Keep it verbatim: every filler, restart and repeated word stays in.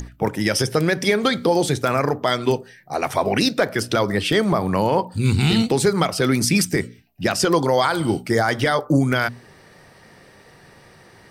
porque ya se están metiendo y todos están arropando a la favorita, que es Claudia Sheinbaum, ¿no? Uh-huh. Entonces Marcelo insiste, ya se logró algo, que haya una